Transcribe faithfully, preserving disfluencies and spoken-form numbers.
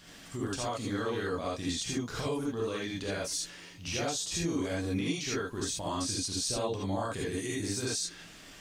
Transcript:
We were talking earlier about these two COVID-related deaths, just two, and the knee-jerk response is to sell the market. Is this